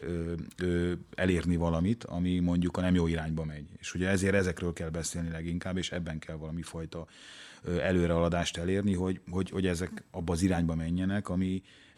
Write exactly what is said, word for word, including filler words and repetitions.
ö, ö, elérni valamit, ami mondjuk a nem jó irányba megy. És ugye ezért ezekről kell beszélni leginkább, és ebben kell valami fajta előrehaladást elérni, hogy, hogy, hogy ezek abba az irányba menjenek, ami